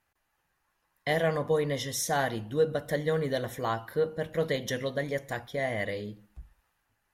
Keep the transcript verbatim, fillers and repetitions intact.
Erano poi necessari due battaglioni della Flak per proteggerlo dagli attacchi aerei.